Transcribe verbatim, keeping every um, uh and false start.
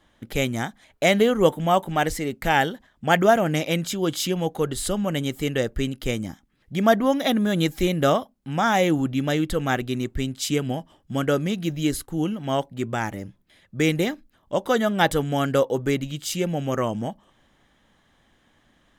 Kenya en riwruok ma ok mar sirkal ma dwarone en chiwo chiemo kod somo ne nyithindo e piny Kenya. Gima duong' en miyo nyithindo ma e udi ma yuto margi ni piny chiemo mondo mi gidhi e skul ma ok gibare. Bende, okonyo ng'ato mondo obed gi chiemo moromo.